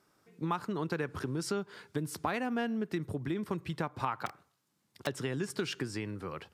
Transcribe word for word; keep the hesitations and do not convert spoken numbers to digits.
machen unter der Prämisse, wenn Spider-Man mit dem Problem von Peter Parker als realistisch gesehen wird,